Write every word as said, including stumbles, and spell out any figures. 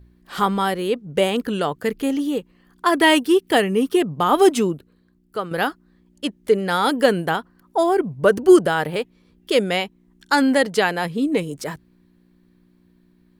हमारे bank locker के लिए अदायगी करने के बावजूद कमरा इतना गंदा और बदबूदार है कि मैं अंदर जाना ही नहीं चाहता।